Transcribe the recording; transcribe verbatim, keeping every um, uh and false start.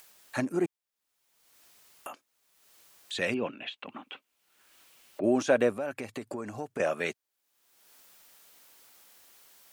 Hän yritti. Se ei onnistunut. Kuun säde välkehti kuin hopeaveitsi.